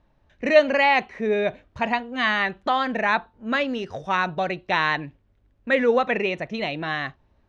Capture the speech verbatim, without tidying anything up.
เรื่องแรกคือพนักงานต้อนรับไม่มีความบริการไม่รู้ว่าไปเรียนจากที่ไหนมา